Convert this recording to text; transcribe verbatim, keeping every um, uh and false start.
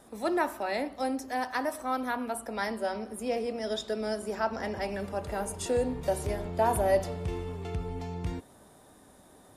Wundervoll. Und äh, alle Frauen haben was gemeinsam. Sie erheben ihre Stimme, sie haben einen eigenen Podcast. Schön, dass ihr da seid.